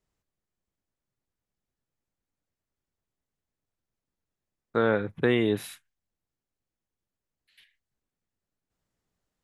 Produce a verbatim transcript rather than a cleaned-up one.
É, tem isso.